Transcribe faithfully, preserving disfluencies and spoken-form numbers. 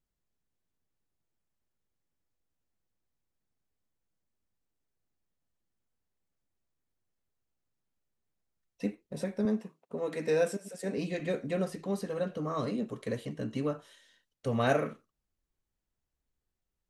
Sí, exactamente. Como que te da esa sensación. Y yo, yo, yo no sé cómo se lo habrán tomado ellos, porque la gente antigua tomar